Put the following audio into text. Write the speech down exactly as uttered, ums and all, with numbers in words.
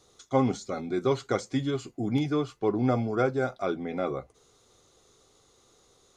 Constan de dos castillos unidos por una muralla almenada.